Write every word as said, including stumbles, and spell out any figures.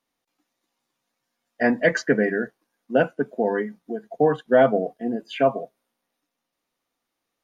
An excavator left the quarry with coarse gravel in its shovel.